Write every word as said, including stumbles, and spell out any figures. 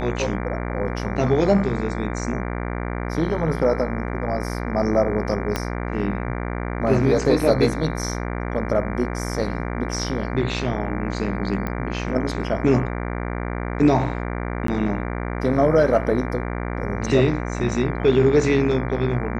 Ocho. Ocho. Tampoco tantos los Beats, ¿no? Sí, yo me lo esperaba también un poquito más, más largo, tal vez. Sí. Bueno, fíjate, está The Smiths contra Big Sean. Big Sean. Big Sean, no sé cómo se llama. Big Sean. No lo he escuchado. No, no, no, no. Tiene una obra de raperito. Sí, sí, sí. Pero yo creo que sigue siendo un poco mejor.